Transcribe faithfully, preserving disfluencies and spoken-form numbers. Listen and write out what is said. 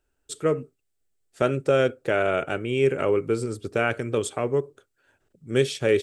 سكراب. فانت كأمير او البيزنس بتاعك انت واصحابك مش